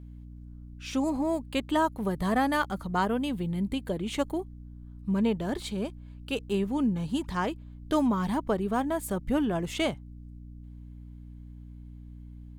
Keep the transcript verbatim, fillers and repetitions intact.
શું હું કેટલાક વધારાના અખબારોની વિનંતી કરી શકું? મને ડર છે કે એવું નહીં થાય તો મારા પરિવારના સભ્યો લડશે.